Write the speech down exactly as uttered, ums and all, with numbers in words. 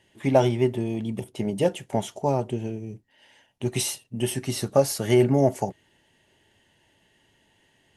Depuis l'arrivée de Liberté Média, tu penses quoi de, de, que- de ce qui se passe réellement en forme?